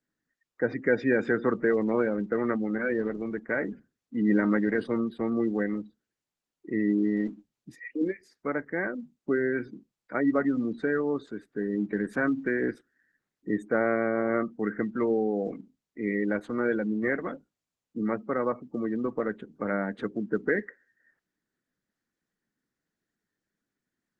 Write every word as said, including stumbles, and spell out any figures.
casi casi hacer sorteo, ¿no? De aventar una moneda y a ver dónde cae, y la mayoría son, son muy buenos. Eh, si vienes para acá, pues hay varios museos este, interesantes. Está, por ejemplo, eh, la zona de la Minerva, y más para abajo, como yendo para, Cha- para Chapultepec.